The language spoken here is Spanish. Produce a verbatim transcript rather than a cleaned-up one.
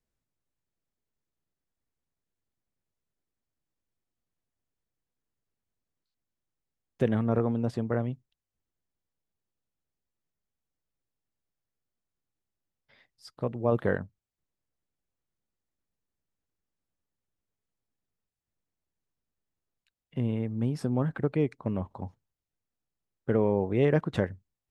¿Tenés una recomendación para mí? Scott Walker. Eh, Mason Morris creo que conozco, pero voy a ir a escuchar.